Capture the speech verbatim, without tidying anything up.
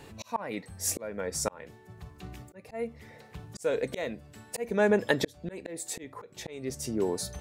hide slow-mo sign. Okay, so again, take a moment and just make those two quick changes to yours.